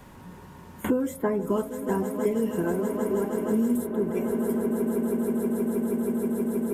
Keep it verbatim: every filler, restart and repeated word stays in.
First I got to tell her what news to get.